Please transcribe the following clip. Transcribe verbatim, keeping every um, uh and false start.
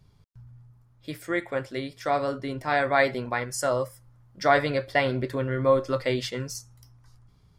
He frequently traveled the entire riding by himself, driving a plane between remote locations.